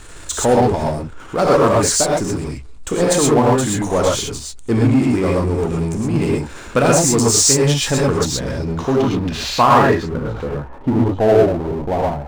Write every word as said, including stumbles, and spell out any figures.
is called upon, rather unexpectedly, to answer one or two questions, immediately on the opening of the meeting, but as he was a stanch temperance man and cordially despised Minister, he was bold to reply.